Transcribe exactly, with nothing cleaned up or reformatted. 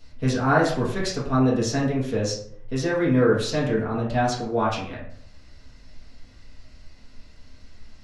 His eyes were fixed upon the descending fist, his every nerve centered on the task of watching it.